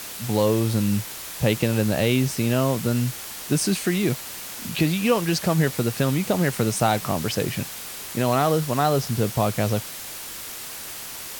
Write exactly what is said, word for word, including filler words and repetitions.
blows and taking it in the A's, you know, then this is for you. Because you don't just come here for the film, you come here for the side conversation. You know, when I listen, when I listen to a podcast like